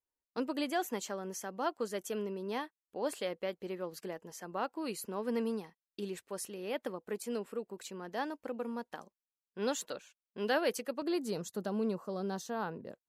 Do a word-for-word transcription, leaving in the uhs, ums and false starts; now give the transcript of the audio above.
Он поглядел сначала на собаку, затем на меня, после опять перевел взгляд на собаку и снова на меня. И лишь после этого, протянув руку к чемодану, пробормотал: "Ну что ж, давайте-ка поглядим, что там унюхала наша Амбер".